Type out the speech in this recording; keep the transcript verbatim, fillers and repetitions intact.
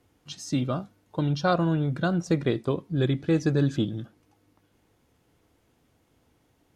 L'anno successiva cominciarono in gran segreto le riprese del film.